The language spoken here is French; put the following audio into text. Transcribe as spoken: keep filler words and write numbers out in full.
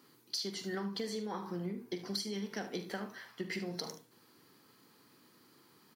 qui est une langue quasiment inconnue et considérée comme éteinte depuis longtemps.